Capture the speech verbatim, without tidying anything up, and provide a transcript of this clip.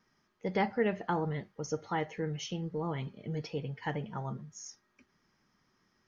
The decorative element was applied through machine blowing imitating cutting elements.